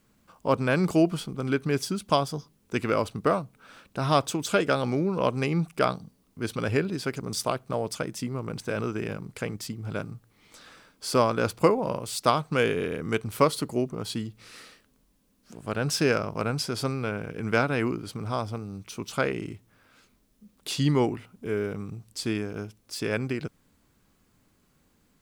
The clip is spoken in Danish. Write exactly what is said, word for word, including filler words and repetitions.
Og den anden gruppe, som den er lidt mere tidspresset, det kan være også med børn, der har to-tre gange om ugen, og den ene gang, hvis man er heldig, så kan man strække den over tre timer, mens det andet det er omkring en time, halvanden. Så lad os prøve at starte med, med den første gruppe og sige, hvordan ser, hvordan ser sådan en hverdag ud, hvis man har sådan to-tre keymål øh, til, til anden del.